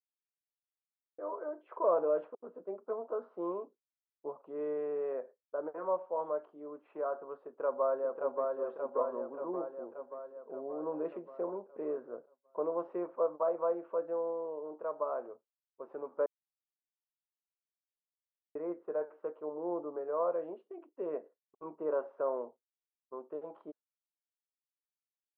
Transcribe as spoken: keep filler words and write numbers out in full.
Eu, eu discordo, eu acho que você tem que perguntar sim, porque da mesma forma que o teatro você trabalha, trabalha, trabalha, trabalha, trabalha, o não deixa de ser uma empresa. Quando você fa- vai, vai fazer um, um trabalho, você não pede direito, será que isso aqui eu mudo, melhora? A gente tem que ter interação, não tem que